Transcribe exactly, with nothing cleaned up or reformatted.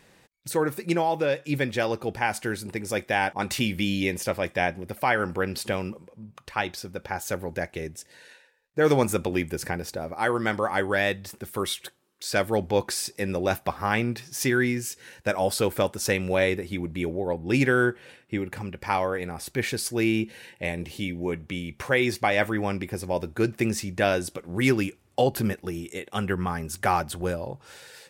sort of, you know, all the evangelical pastors and things like that on T V and stuff like that with the fire and brimstone types of the past several decades. They're the ones that believe this kind of stuff. I remember I read the first several books in the Left Behind series that also felt the same way, that he would be a world leader. He would come to power inauspiciously, and he would be praised by everyone because of all the good things he does. But really, ultimately, it undermines God's will.